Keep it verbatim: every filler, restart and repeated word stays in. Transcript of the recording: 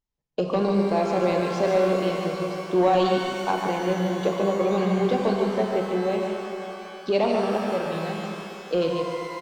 Es cuando se está desarrollando el cerebro y entonces tú ahí aprendes muchas cosas, por lo menos muchas conductas que tú ves, quieras o no las terminas, eh,